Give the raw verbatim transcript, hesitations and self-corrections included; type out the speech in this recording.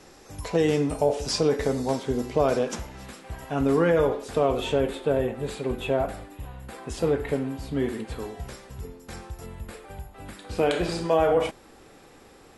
clean off the silicone once we've applied it. And the real star of the show today, this little chap, the silicone smoothing tool. So this is my wash